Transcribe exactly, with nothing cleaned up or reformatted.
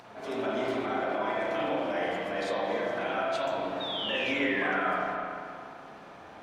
ซึ่งวันนี้ที่มากันน้อยทั้งหมดในในสองเนี่ยช่องได้ยื่นมา